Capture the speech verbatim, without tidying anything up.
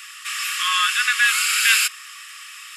Uh, doon na meron.